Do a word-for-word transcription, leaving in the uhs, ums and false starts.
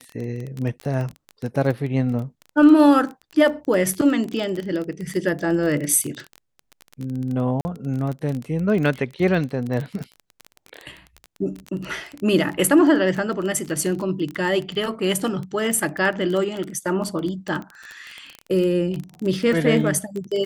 se me está, se está refiriendo. Amor, ya pues, tú me entiendes de lo que te estoy tratando de decir. No, no te entiendo y no te quiero entender. Mira, estamos atravesando por una situación complicada y creo que esto nos puede sacar del hoyo en el que estamos ahorita. Eh, mi Pero jefe es y, bastante